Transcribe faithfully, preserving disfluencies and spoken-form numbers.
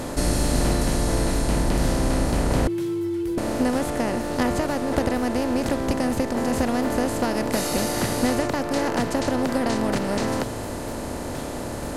नमस्कार, आजच्या बातमीपत्रामध्ये मी तृप्ती कंसे तुमच्या सर्वांचं स्वागत करते. नजर टाकूया आजच्या प्रमुख घडामोडींवर.